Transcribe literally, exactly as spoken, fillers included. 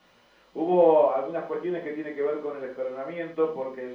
Hubo algunas cuestiones que tienen que ver con el escalonamiento, porque